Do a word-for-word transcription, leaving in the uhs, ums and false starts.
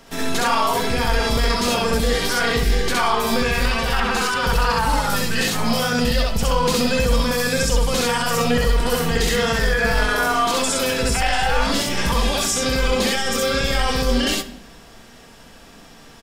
Dog, gotta make love in this train. Dog, man, I put this money up, told the nigga, man, it's so funny how the nigga put the gun down. What's in the side of me? I'm busting little guys in the